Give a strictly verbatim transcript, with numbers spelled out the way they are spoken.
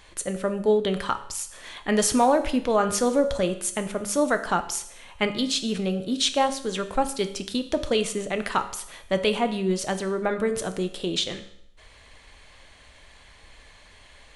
and from golden cups, and the smaller people on silver plates and from silver cups, and each evening each guest was requested to keep the places and cups that they had used as a remembrance of the occasion.